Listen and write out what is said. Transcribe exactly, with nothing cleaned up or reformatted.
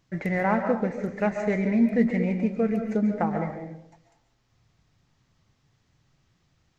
Ha generato questo trasferimento genetico orizzontale.